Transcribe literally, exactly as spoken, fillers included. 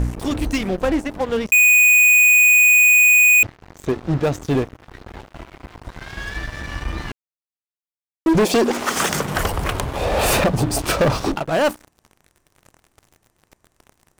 Trop cuté, ils m'ont pas laissé prendre le risque. C'est hyper stylé. Défi. Faire du sport. Ah bah là.